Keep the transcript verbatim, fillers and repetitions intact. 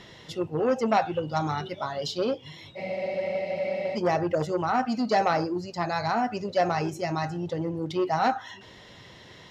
ချို့ကိုကျင်းပပြုလုပ်သွားမှာဖြစ်ပါတယ်ရှင်ပညာပေးတော်ချို့မှာပြည်သူ့ကျန်းမာရေးဦးစီးဌာနကပြည်သူ့ကျန်းမာရေးဆရာမကြီးဒေါ်ညိုညိုထေးက